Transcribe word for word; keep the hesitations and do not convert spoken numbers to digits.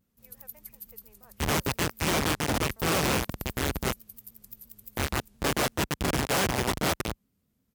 You have interested me much.